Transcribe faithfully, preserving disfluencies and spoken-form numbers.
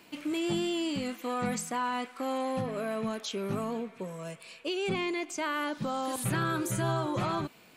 Take me for a psycho or watch your old boy. It ain't a typo, 'cause I'm so over